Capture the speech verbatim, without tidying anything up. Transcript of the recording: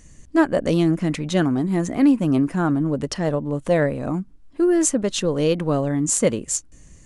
Not that the young country gentleman has anything in common with the titled Lothario, who is habitually a dweller in cities.